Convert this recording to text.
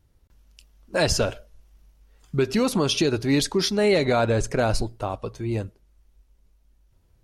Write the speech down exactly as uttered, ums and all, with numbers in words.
Nē, ser. Bet jūs man šķietat vīrs, kurš neiegādājas krēslu tāpat vien.